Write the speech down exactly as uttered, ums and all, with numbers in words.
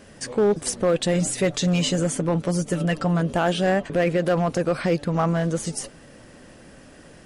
W społeczeństwie czy niesie za sobą pozytywne komentarze, bo jak wiadomo tego hejtu mamy dosyć